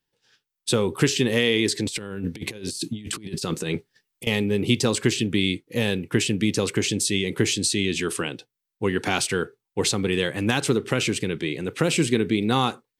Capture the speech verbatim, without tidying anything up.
So Christian A is concerned because you tweeted something, and then he tells Christian B, and Christian B tells Christian C, and Christian C is your friend or your pastor or somebody there. And that's where the pressure is going to be. And the pressure is going to be not